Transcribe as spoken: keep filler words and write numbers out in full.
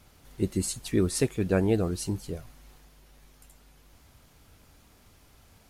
était situé au siècle dernier dans le cimetière.